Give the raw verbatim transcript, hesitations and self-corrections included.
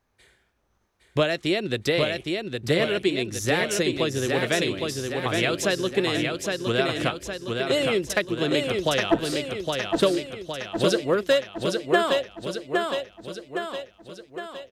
But at the end of the day, but at the end of the day, they ended up being the exact same places they would have anyways. On the outside looking in, without a cup, without they didn't even technically make the playoffs. So was it worth it? Was it worth it? Was it worth it? Was it worth it? Was it worth it?